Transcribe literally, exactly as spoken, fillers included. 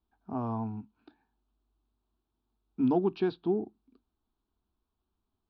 А, много често